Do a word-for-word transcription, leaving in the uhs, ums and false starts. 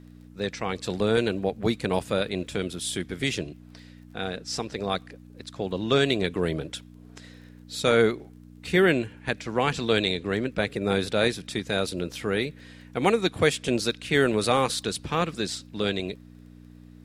they're trying to learn and what we can offer in terms of supervision. Uh, something like, it's called a learning agreement. So Kieran had to write a learning agreement back in those days of two thousand three, and one of the questions that Kieran was asked as part of this learning